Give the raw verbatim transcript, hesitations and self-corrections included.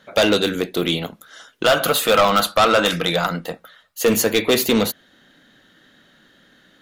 cappello del vetturino. L'altro sfiorò una spalla del brigante, senza che questi mostrasse